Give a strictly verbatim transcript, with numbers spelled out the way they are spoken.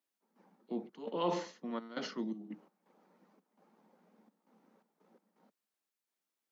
وبتقف وملهاش رجول.